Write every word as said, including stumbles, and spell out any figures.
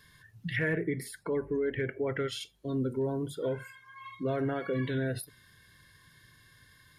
It had its corporate headquarters on the grounds of Larnaca International.